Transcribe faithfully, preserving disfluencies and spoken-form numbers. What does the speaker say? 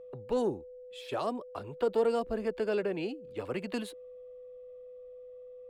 అబ్బో! శ్యామ్ అంత త్వరగా పరిగెత్తగలడని ఎవరికి తెలుసు?